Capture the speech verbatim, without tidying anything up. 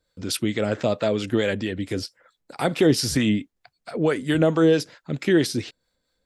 this week. And I thought that was a great idea because I'm curious to see what your number is. I'm curious to